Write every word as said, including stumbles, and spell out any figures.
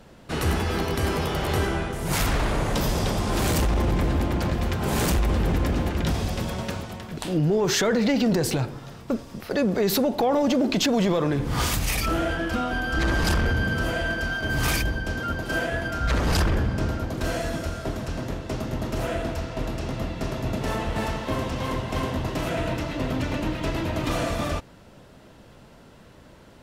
मो शर्ट ये केमती आसला अरे ये सब कौन हो कि बुझी पारुनी